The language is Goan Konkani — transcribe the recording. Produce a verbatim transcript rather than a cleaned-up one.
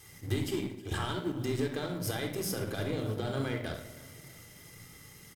देखीक ल्हान उद्देजकांक जायतीं सरकारी अनुदानां मेळटात.